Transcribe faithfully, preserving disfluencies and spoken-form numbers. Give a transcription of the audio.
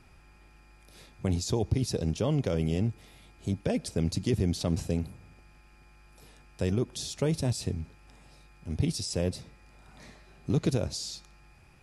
When he saw Peter and John going in, he begged them to give him something. They looked straight at him, and Peter said, "Look at us."